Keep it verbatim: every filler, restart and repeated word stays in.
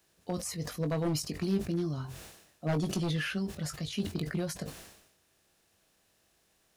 Отсвет в лобовом стекле и поняла. Водитель решил проскочить перекресток